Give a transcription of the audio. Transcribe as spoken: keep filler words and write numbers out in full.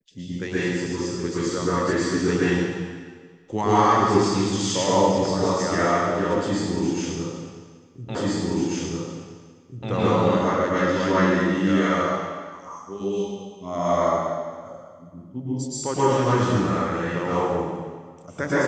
que tem, depois você vai ver se tem quadros assim do sol esvaziado de altíssimo luxo, altíssimo luxo. Então vai, vai de joalheria, roupa, tudo você pode imaginar, né? Então, até